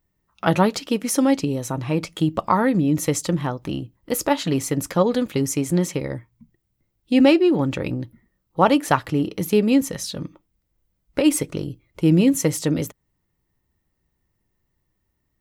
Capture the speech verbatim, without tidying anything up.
I'd like to give you some ideas on how to keep our immune system healthy, especially since cold and flu season is here. You may be wondering, what exactly is the immune system? Basically, the immune system is